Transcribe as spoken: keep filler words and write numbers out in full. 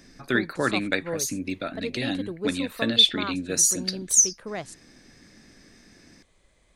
the recording by pressing the button again when you have finished reading this sentence.